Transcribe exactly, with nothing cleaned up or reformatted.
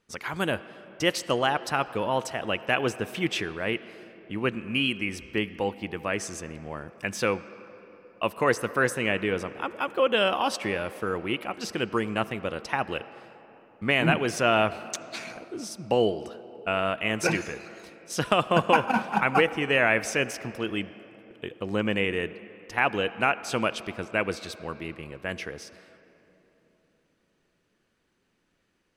It's like, I'm going to ditch the laptop, go all tab. Like, that was the future, right? You wouldn't need these big, bulky devices anymore. And so, of course, the first thing I do is I'm, I'm, I'm going to Austria for a week. I'm just going to bring nothing but a tablet. Man, that was, uh, that was bold uh, and stupid. So I'm with you there. I've since completely eliminated tablet, not so much because that was just more me being adventurous.